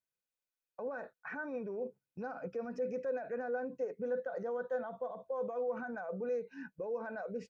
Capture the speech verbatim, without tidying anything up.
Awak, hang tu nak ke macam kita nak kena lantik pi letak jawatan apa-apa baru hang nak boleh baru hang nak habis